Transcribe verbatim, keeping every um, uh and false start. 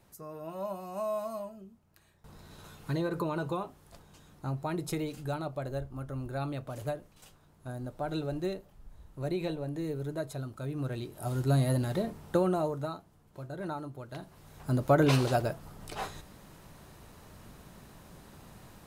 அனைவருக்கும் வணக்கம். நான் பாண்டிச்சேரி கானா பாடகர் மற்றும் கிராமிய பாடகர். இந்த பாடல் வந்து வரிகள் வந்து விருதாச்சலம் கவிமுரளி அவர் தான் எழுதினார். டோன் அவர் தான் போட்டார், நானும் போட்டேன். அந்த பாடல் உங்களுக்காக.